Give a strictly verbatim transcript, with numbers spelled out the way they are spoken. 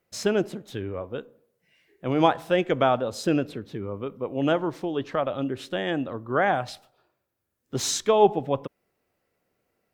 a sentence or two of it, and we might think about a sentence or two of it, but we'll never fully try to understand or grasp the scope of what the